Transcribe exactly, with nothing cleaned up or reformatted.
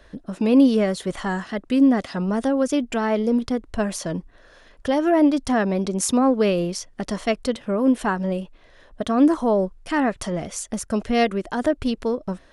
of many years with her had been that her mother was a dry, limited person, clever and determined in small ways that affected her own family, but on the whole characterless as compared with other people of